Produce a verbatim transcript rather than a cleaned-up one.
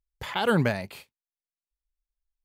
Pattern bank.